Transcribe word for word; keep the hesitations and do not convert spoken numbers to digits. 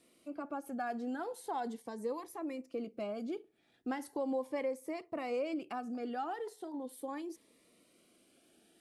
tem capacidade não só de fazer o orçamento que ele pede, mas como oferecer para ele as melhores soluções